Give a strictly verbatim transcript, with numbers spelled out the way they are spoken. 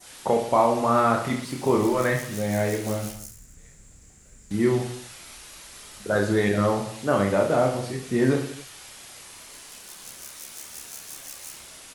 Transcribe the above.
copar uma tríplice coroa, né? Ganhar aí uma Rio, Brasileirão. Não, ainda dá, com certeza.